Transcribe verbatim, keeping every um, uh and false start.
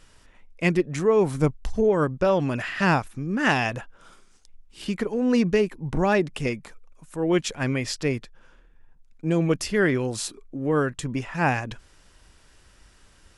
and it drove the poor bellman half mad. He could only bake bride cake, for which, I may state, no materials were to be had.